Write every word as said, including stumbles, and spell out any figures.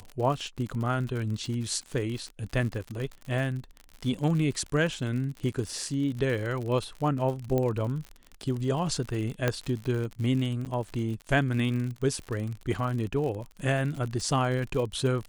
watched the commander-in-chief's face attentively, and the only expression he could see there was one of boredom, curiosity as to the meaning of the feminine whispering behind the door, and a desire to observe